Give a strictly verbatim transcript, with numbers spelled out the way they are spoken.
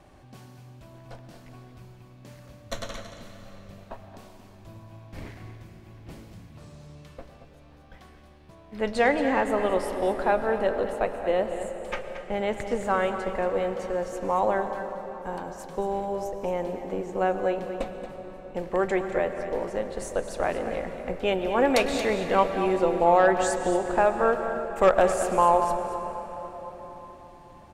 The Journey has a little spool cover that looks like this, and it's designed to go into the smaller uh, spools and these lovely embroidery thread spools. It just slips right in there. Again, you want to make sure you don't use a large spool cover for a small spool.